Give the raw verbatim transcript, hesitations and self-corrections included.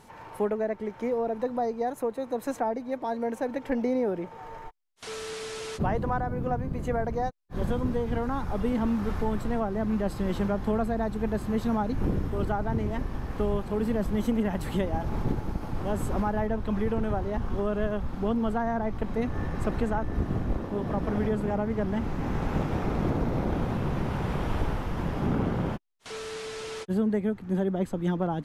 Photo वगैरह click की। और अभी तक बाइक यार सोचो तब से स्टार्ट ही किया पाँच मिनट से अभी तक ठंडी नहीं हो रही। भाई तुम्हारा बिल्कुल अभी पीछे बैठ गया। जैसे तुम देख रहे हो ना, अभी हम पहुंचने वाले हैं अपनी डेस्टिनेशन पर। अब थोड़ा सा रह चुका है डेस्टिनेशन हमारी, तो ज़्यादा नहीं है, तो थोड़ी सी डेस्टिनेशन ही रह चुकी है यार। बस हमारी राइड अब कंप्लीट होने वाली है और बहुत मज़ा आया राइड करते हैं सबके साथ, तो प्रॉपर वीडियोस वगैरह भी करना है। जैसे तुम देख रहे हो कितनी सारी बाइक्स अब यहाँ पर आ